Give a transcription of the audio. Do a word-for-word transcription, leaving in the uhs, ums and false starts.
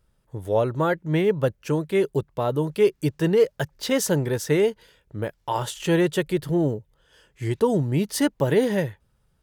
Walmart में बच्चों के उत्पादों के इतने अच्छे संग्रह से मैं आश्चर्यचकित हूँ। ये तो उम्मीद से परे है!